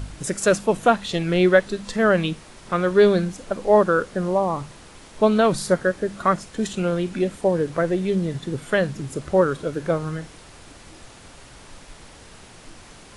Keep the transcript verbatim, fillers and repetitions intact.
A successful faction may erect a tyranny on the ruins of order and law, while no succor could constitutionally be afforded by the Union to the friends and supporters of the government.